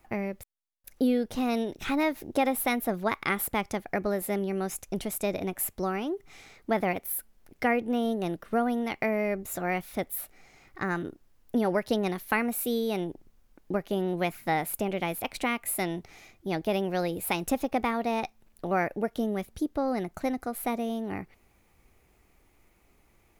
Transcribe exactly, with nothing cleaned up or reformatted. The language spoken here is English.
herbs. You can kind of get a sense of what aspect of herbalism you're most interested in exploring, whether it's gardening and growing the herbs, or if it's, um, you know, working in a pharmacy and working with the standardized extracts and, you know, getting really scientific about it, or working with people in a clinical setting, or